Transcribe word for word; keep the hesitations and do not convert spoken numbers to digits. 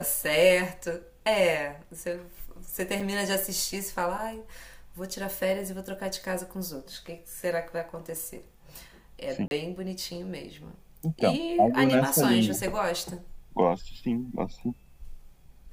certo. É, você, você termina de assistir e fala, ai, vou tirar férias e vou trocar de casa com os outros. O que será que vai acontecer? É sim. Bem bonitinho mesmo. Então, e animações, você gosta? Gosto, sim, gosto sim.